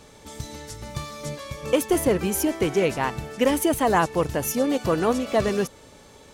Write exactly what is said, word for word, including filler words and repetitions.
Este servicio te llega gracias a la aportación económica de nuestro